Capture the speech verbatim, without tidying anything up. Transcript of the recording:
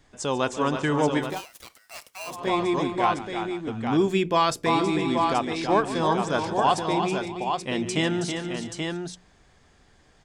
So let's run through what we've got. Baby, we've got the movie Boss Baby, we've got the short films, that's Boss Baby, and Tim's, and Tim's.